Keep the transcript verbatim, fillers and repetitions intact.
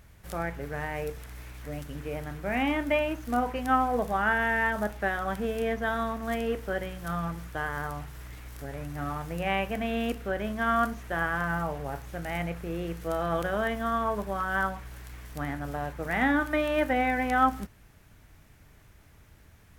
partly ripe, drinking gin and brandy, smoking all the while. That fellow, he is only putting on style, putting on the agony, putting on style. What's so many people doing all the while? When I look around me, very often